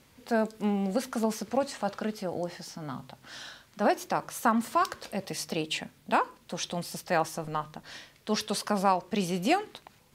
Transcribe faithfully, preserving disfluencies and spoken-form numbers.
высказался против открытия офиса НАТО. Давайте так, сам факт этой встречи, да, то, что он состоялся в НАТО, то, что сказал президент,